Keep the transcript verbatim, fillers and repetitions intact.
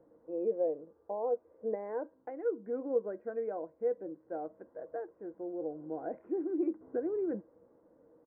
even. Oh, snap. I know Google is like trying to be all hip and stuff, but that, that's just a little much. I mean, does anyone even